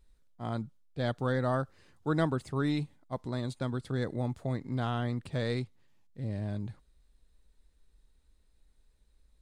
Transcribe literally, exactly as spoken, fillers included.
on DappRadar. We're number three. Upland's number three at one point nine K. And